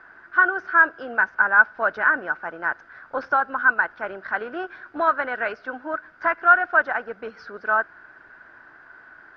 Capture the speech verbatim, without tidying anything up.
هنوز هم این مسئله فاجعه می‌آفریند. استاد محمد کریم خلیلی معاون رئیس جمهور تکرار فاجعه بهسود را